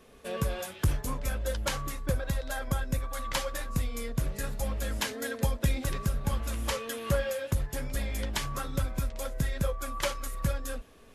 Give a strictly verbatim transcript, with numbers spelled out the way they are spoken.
Who got that fat piece, pay me that line, my nigga, when you go with that gin. Just want that really, really want that hit it, just want to fuck your friends. And me, my lungs just busted open from the scunner.